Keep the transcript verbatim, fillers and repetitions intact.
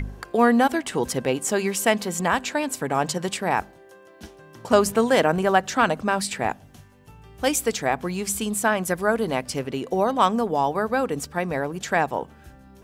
or another tooltip eight so your scent is not transferred onto the trap. Close the lid on the electronic mouse trap. Place the trap where you've seen signs of rodent activity or along the wall where rodents primarily travel.